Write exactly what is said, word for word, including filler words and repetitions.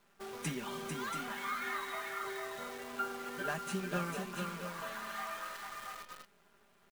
Dio, Dio, Dio. Latin girl.